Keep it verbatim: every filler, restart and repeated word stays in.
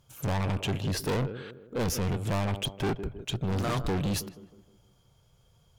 Vala, czy listę, sorry, vala, czy typ, czy nazywasz to list.